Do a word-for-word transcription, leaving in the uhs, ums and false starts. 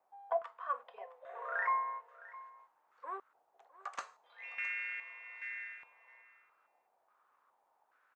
pumpkin.